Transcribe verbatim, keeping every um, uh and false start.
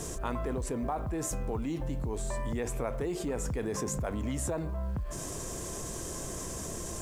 ante los embates políticos y estrategias que desestabilizan,